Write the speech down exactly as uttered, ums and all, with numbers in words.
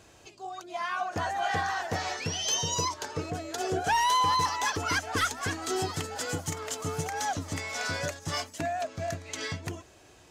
Cuñao, las ruedas de mí.